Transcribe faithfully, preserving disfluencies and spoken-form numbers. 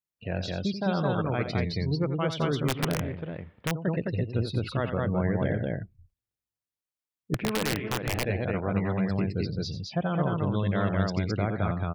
Please head on over to iTunes and leave a five-star review today. today. Don't forget to hit the subscribe button while you're there. If you're ready to put a headache out of running your landscape business, head on over to million dollar landscaper dot com.